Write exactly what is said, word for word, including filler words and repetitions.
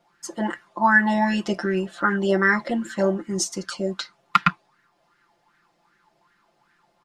An honorary degree from the American Film Institute.